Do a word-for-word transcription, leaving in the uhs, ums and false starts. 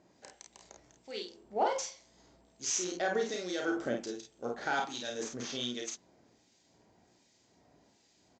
Wait, what? You see, everything we ever printed or copied on this machine gets